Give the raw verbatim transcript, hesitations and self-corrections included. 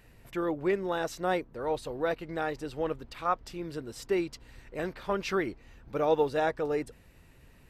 After a win last night, they're also recognized as one of the top teams in the state and country. But all those accolades